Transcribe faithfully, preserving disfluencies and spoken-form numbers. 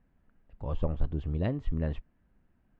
kosong satu sembilan sembilan